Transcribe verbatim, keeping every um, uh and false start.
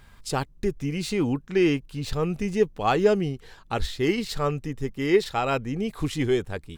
চারটে তিরিশে উঠলে কি শান্তি যে পাই আমি, আর সেই শান্তি থেকে সারাদিনই খুশি হয়ে থাকি।